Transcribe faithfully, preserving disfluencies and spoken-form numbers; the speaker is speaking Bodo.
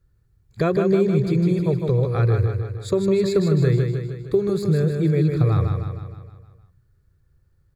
गाबोननि मिटिंनि अक्ट' आरो समनि सोमोन्दै तनुजनो इमेल खालाम।